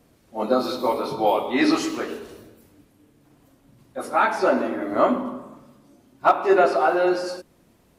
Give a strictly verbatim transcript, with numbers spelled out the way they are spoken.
Und das ist Gottes Wort. Jesus spricht. Er fragt seine Jünger, habt ihr das alles